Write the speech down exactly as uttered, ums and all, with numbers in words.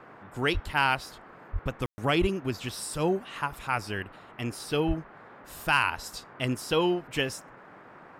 great cast, but the writing was just so haphazard and so fast and so just